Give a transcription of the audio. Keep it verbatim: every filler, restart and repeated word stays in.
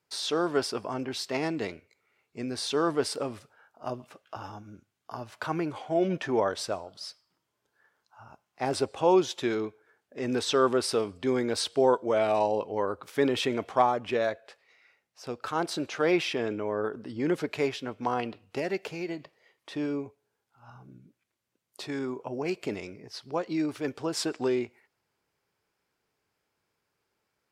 service of understanding, in the service of, of, um, of coming home to ourselves, uh, as opposed to in the service of doing a sport well or finishing a project. So concentration, or the unification of mind dedicated to, um, to awakening. It's what you've implicitly